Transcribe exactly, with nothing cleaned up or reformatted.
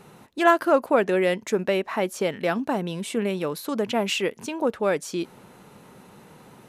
伊拉克库尔德人准备派遣两百名训练有素的战士经过土耳其。